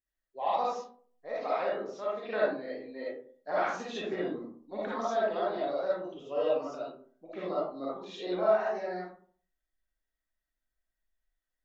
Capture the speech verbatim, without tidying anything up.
وعطس هيطلع حلو. بس هو الفكره ان ان انا ما حسيتش الفيلم. ممكن مثلا كمان يعني لو انا كنت صغير مثلا، ممكن ما, ما كنتش ايه اللي هو عادي يعني.